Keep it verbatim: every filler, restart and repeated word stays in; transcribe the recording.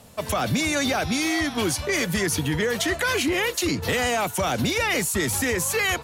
Família e amigos, e vir se divertir com a gente. É a Família E C C sempre